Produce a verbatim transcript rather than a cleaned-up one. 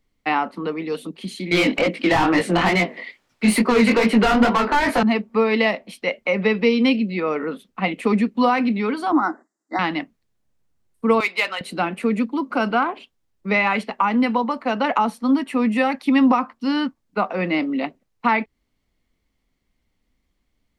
hayatında biliyorsun kişiliğin etkilenmesinde hani psikolojik açıdan da bakarsan hep böyle işte ebeveyne gidiyoruz. Hani çocukluğa gidiyoruz ama yani Freudian açıdan çocukluk kadar veya işte anne baba kadar aslında çocuğa kimin baktığı da önemli. Her